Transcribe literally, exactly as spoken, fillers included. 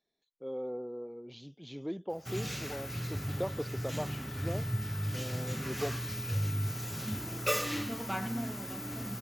Heu, j'y p je vais y penser pour un petit peu plus tard parce que ça marche bien, heu, mais bon. 저거 많이 먹은 것 같아.